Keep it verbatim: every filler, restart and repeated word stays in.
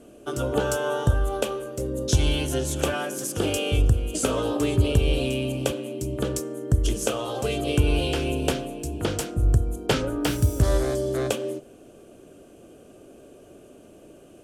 On the world, Jesus Christ is King. He's all we need. He's all we need.